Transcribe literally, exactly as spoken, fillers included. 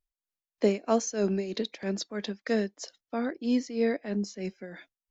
They also made transport of goods far easier and safer.